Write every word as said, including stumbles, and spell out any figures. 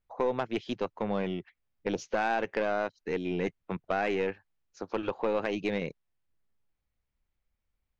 juegos más viejitos como el, el StarCraft, el Age of Empires. Esos fueron los juegos ahí que me...